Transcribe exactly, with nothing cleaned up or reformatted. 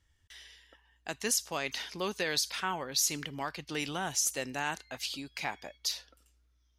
At this point, Lothaire's power seemed markedly less than that of Hugh Capet.